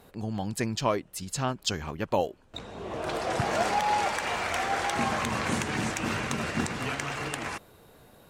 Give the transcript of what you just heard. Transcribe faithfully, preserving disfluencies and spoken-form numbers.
澳網正賽只差最後一步。